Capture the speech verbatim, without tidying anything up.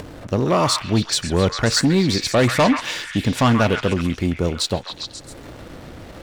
the last week's WordPress news. It's very fun. You can find that at w p builds dot com.